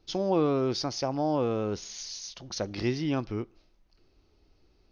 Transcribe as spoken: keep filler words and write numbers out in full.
Son, euh, sincèrement, euh, je trouve que ça grésille un peu.